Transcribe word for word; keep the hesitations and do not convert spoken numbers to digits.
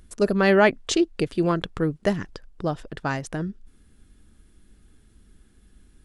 Look at my right cheek if you want to prove that, Bluff advised them.